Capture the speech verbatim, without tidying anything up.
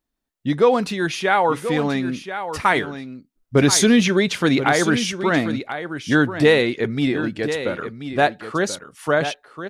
You go into your shower, you feeling, your shower tired. feeling But as soon as you reach for the Irish Spring, your day immediately gets better. That crisp, fresh